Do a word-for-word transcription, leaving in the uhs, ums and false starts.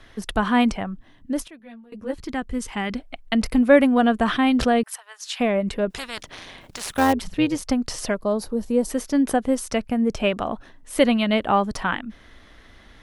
closed behind him, Mister Grimwig lifted up his head, and converting one of the hind legs of his chair into a pivot, described three distinct circles with the assistance of his stick and the table, sitting in it all the time.